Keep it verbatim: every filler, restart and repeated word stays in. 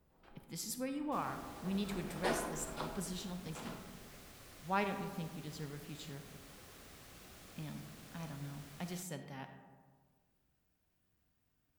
If this is where you are, we need to address this oppositional thinking. Why don't you think you deserve a future? And I don't know. I just said that.